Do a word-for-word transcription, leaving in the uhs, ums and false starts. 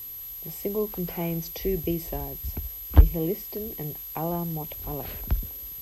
The single contains two B-sides, Nihilistin and Allah Mot Allah.